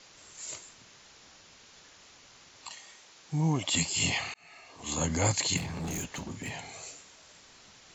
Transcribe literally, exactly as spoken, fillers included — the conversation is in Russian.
мультики загадки на ютубе